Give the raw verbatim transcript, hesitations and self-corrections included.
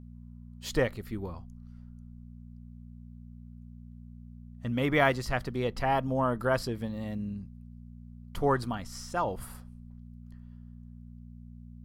shtick, if you will. And maybe I just have to be a tad more aggressive in, in towards myself